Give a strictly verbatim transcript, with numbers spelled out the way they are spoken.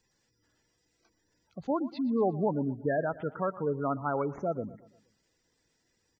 A forty-two-year-old woman is dead after a car collision on Highway seven.